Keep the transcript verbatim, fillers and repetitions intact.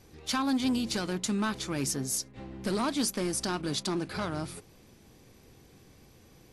challenging each other to match races. The lodges they established on the Curragh